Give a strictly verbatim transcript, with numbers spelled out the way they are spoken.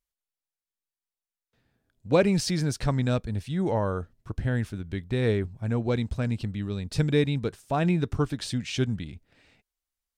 Wedding season is coming up, and if you are preparing for the big day, I know wedding planning can be really intimidating, but finding the perfect suit shouldn't be.